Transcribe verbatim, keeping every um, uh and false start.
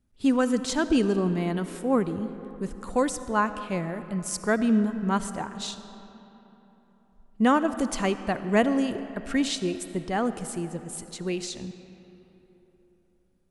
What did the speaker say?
He was a chubby little man of forty, with coarse black hair and scrubby m- mustache. Not of the type that readily appreciates the delicacies of a situation.